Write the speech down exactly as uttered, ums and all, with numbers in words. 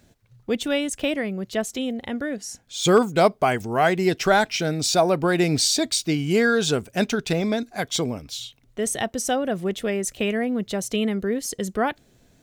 Which Way is Catering with Justine and Bruce. Served up by Variety Attractions, celebrating sixty years of entertainment excellence. This episode of Which Way is Catering with Justine and Bruce is brought